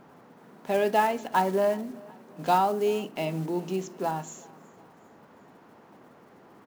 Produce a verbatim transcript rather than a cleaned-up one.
Paradise Island Gul LINK and Bugis Plus